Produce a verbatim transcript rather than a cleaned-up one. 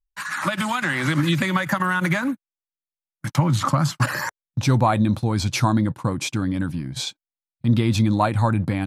I might be wondering, is it, you think it might come around again? I told you it's classified. Joe Biden employs a charming approach during interviews, engaging in lighthearted banter